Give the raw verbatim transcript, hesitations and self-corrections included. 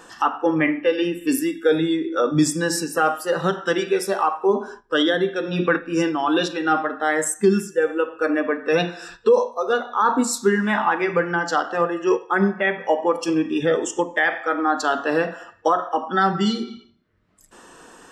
आपको mentally, physically, business हिसाब से हर तरीके से आपको तैयारी करनी पड़ती है, नॉलेज लेना पड़ता है, स्किल्स डेवलप करने पड़ते हैं। तो अगर आप इस फील्ड में आगे बढ़ना चाहते हैं और ये जो अनटैप्ड अपॉर्चुनिटी है उसको टैप करना चाहते हैं और अपना भी